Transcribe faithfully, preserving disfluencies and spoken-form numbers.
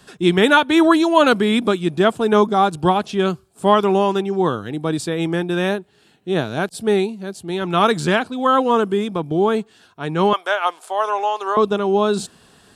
You may not be where you want to be, but you definitely know God's brought you farther along than you were. Anybody say amen to that? Yeah, that's me. That's me. I'm not exactly where I want to be, but boy, I know I'm, be- I'm farther along the road than I was